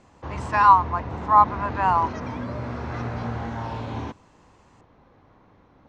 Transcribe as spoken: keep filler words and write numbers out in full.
They sound like the throb of a bell.